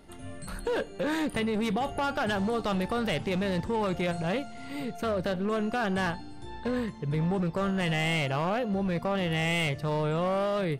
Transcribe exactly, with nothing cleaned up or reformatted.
Thanh niên Huy bóp quá các bạn ạ, mua toàn mấy con rẻ tiền bây giờ thua rồi kìa. Đấy, sợ thật luôn các bạn ạ. Để mình mua mấy con này nè, đó, mua mấy con này nè. Trời ơi,